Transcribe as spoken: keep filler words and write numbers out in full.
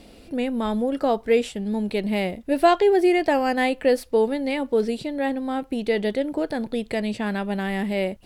में मामूल का ऑपरेशन मुमकिन है। वफाकी वजीर तवानाई क्रिस बोवेन ने अपोजिशन रहनुमा पीटर डटन को तनकीद का निशाना बनाया है।